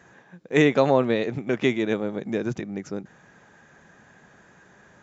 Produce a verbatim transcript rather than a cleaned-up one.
eh come on man okay okay never mind ya just take the next one